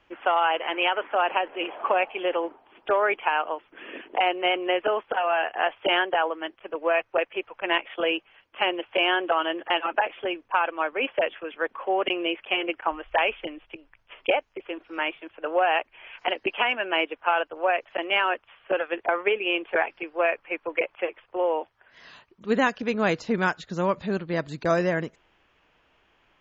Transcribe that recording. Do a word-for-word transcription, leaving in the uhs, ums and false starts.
side, and the other side has these quirky little story tales. And then there's also a, a sound element to the work where people can actually turn the sound on. And, and I've actually, part of my research was recording these candid conversations to get this information for the work, and it became a major part of the work. So now it's sort of a, a really interactive work people get to explore. Without giving away too much, because I want people to be able to go there and